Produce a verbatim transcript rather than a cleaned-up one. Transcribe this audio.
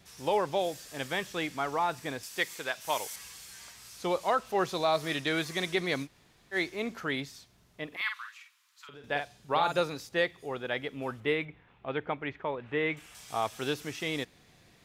lower volts, and eventually my rod's gonna stick to that puddle. So what arc force allows me to do is it's gonna give me a very increase in amperage so that that rod doesn't stick or that I get more dig. Other companies call it dig. Uh, for this machine, it's